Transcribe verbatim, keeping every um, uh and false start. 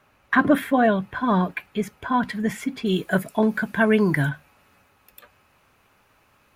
Aberfoyle Park is part of the City of Onkaparinga.